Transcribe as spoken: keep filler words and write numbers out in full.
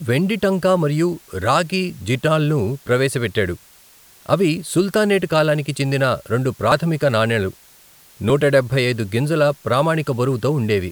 వెండి టంకా మరియు రాగి జిటాల్ను ప్రవేశపెట్టాడు, అవి సుల్తానేట్ కాలానికి చెందిన రెండు ప్రాథమిక నాణేలు, నూట డబ్బై ఐదు గింజల ప్రామాణిక బరువుతో ఉండేవి.